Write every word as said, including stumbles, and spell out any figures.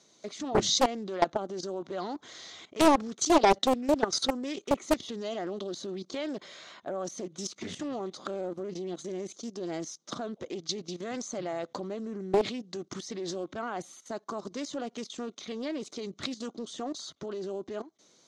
Action en chaîne de la part des Européens et aboutit à la tenue d'un sommet exceptionnel à Londres ce week-end. Alors cette discussion entre Volodymyr Zelensky, Donald Trump et J D Vance, elle a quand même eu le mérite de pousser les Européens à s'accorder sur la question ukrainienne. Est-ce qu'il y a une prise de conscience pour les Européens ?